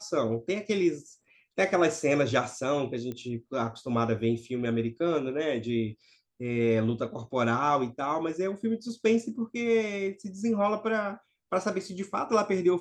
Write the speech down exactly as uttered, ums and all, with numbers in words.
ação. Tem aqueles, tem aquelas cenas de ação que a gente é acostumado a ver em filme americano, né? De é, luta corporal e tal, mas é um filme de suspense porque se desenrola para para saber se de fato ela perdeu